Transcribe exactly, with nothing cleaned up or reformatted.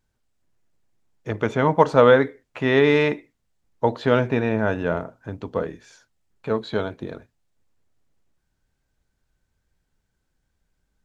Empecemos por saber qué opciones tienes allá en tu país. ¿Qué opciones tienes?